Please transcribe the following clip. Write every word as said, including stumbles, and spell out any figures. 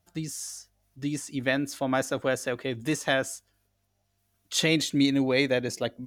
these these events for myself where I say, okay, this has changed me in a way that is like